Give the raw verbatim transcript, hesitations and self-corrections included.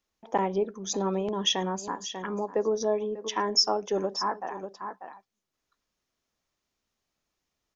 در یک روزنامه ناشناس است، اما بگذارید چند سال جلوتر برویم.